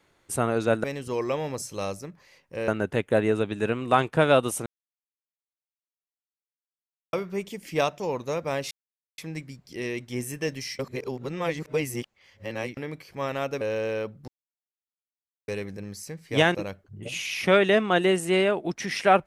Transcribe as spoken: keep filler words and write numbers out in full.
Sana özelden beni zorlamaması lazım. Ee, ben de tekrar yazabilirim. Langkawi Adası'na. Abi peki fiyatı orada ben şimdi bir e, gezi de düşünüyorum. Yani ekonomik manada e, bu verebilir misin fiyatlar yani hakkında? Şöyle Malezya'ya uçuşlar